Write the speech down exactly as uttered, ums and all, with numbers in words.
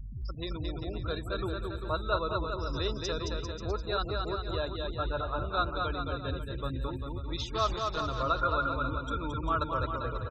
ಅದೇನು ಹೂಂಕರಿಸಲು ಪಲ್ಲವರು ಲೇಂಚರು ಕೋಟ್ಯಾನುಕೋಟಿಯಾಗಿ ಅದರ ಅಂಗಾಂಗಗಳಿಂದ ಜನಿಸಿ ಬಂದು ವಿಶ್ವಾಮಿತ್ರನ ಬಳಗವನ್ನು ನುಚ್ಚು ನೂರು ಮಾಡತೊಡಗಿದರು.